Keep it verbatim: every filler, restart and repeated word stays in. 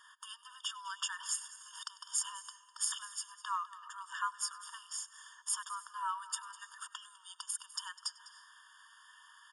The individual addressed lifted his head, disclosing a dark and rather handsome face, settled now into a look of gloomy discontent.